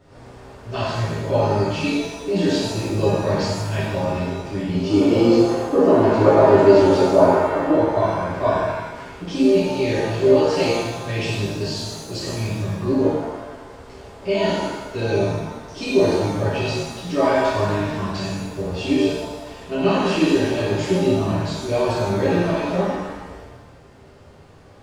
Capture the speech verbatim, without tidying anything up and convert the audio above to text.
The high-quality cheap is just simply low-priced, high-quality three D T Vs, performing to what other visitors have bought a more popular product. The key thing here is we'll take information that this was coming in from Google and the keywords we purchased to drive targeted content for this user. Now, anonymous users are never truly anonymous. We always have a ready cover.